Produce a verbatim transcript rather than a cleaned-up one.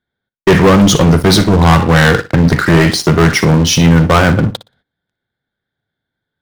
It runs on the physical hardware and creates the virtual machine environment.